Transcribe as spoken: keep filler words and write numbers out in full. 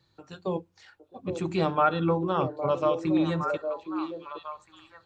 थे तो चूँकि हमारे लोग ना थोड़ा-सा सिविलियंस के